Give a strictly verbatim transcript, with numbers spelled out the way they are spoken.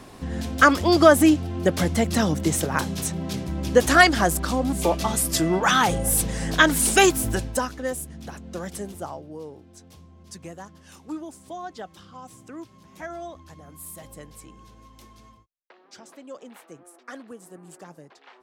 I'm Ngozi, the protector of this land. The time has come for us to rise and face the darkness that threatens our world. Together, we will forge a path through peril and uncertainty. Trust in your instincts and wisdom you've gathered.